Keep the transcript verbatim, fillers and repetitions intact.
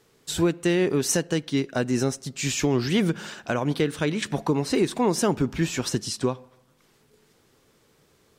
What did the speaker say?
souhaitait euh, s'attaquer à des institutions juives. Alors Michael Freilich, pour commencer, est-ce qu'on en sait un peu plus sur cette histoire ?